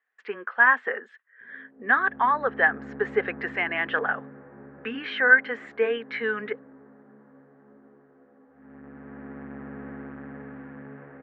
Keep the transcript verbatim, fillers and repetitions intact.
classes, not all of them specific to San Angelo. Be sure to stay tuned.